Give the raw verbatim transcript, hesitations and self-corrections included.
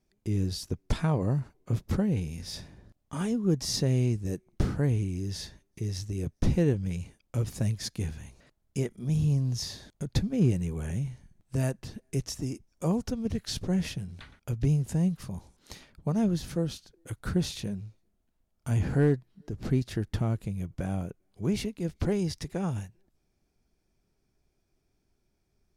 is the power of praise. I would say that praise is the epitome of thanksgiving. It means, to me anyway, that it's the ultimate expression of being thankful. When I was first a Christian, I heard the preacher talking about we should give praise to God.